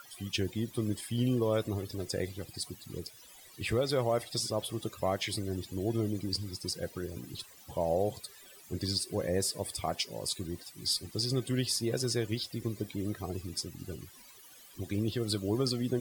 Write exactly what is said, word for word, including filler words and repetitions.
Feature gibt, und mit vielen Leuten habe ich dann tatsächlich auch diskutiert. Ich höre sehr häufig, dass das absoluter Quatsch ist und ja nicht notwendig ist und dass das Apple ja nicht braucht und dieses O S auf Touch ausgelegt ist. Und das ist natürlich sehr, sehr, sehr richtig und dagegen kann ich nichts erwidern. Wogegen ich aber sehr wohl was erwidern